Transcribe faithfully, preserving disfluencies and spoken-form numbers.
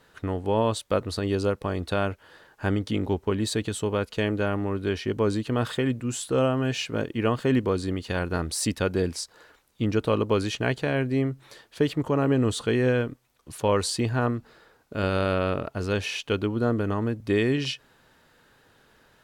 نواست، بعد مثلا یه ذره پایین‌تر همین گینگوپولیسه که صحبت کردیم در موردش. یه بازی که من خیلی دوست دارمش و ایران خیلی بازی می‌کردم، سیتادلز. اینجا تا حالا بازیش نکردیم. فکر می‌کنم یه نسخه فارسی هم ازش داده بودن به نام دژ.